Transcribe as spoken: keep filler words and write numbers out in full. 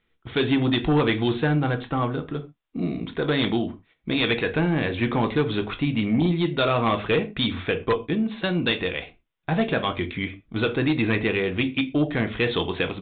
Vous faisiez vos dépôts avec vos scènes dans la petite enveloppe, là. Hum, c'était bien beau. Mais avec le temps, ce vieux compte-là vous a coûté des milliers de dollars en frais, puis vous ne faites pas une scène d'intérêt. Avec la banque Q, vous obtenez des intérêts élevés et aucun frais sur vos services